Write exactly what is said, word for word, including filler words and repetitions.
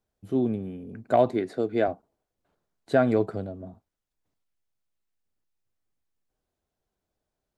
助你高铁车票，这样有可能吗？